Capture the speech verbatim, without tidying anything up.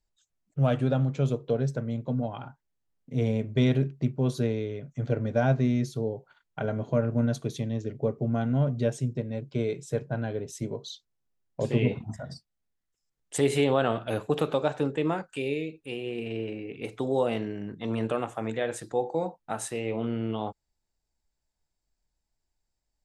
o ayuda a muchos doctores también como a eh, ver tipos de enfermedades o a lo mejor algunas cuestiones del cuerpo humano ya sin tener que ser tan agresivos. ¿O tú qué Sí. piensas? Sí, sí, bueno, eh, justo tocaste un tema que eh, estuvo en, en mi entorno familiar hace poco, hace unos